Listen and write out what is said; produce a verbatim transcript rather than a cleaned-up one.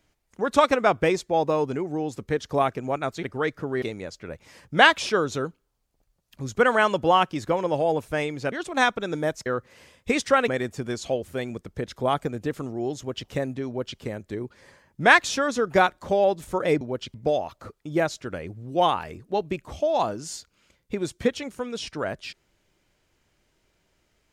We're talking about baseball, though, the new rules, the pitch clock and whatnot. So he had a great career game yesterday. Max Scherzer, who's been around the block, he's going to the Hall of Fame. Here's what happened in the Mets here. He's trying to get into this whole thing with the pitch clock and the different rules, what you can do, what you can't do. Max Scherzer got called for a what you balk yesterday. Why? Well, because he was pitching from the stretch.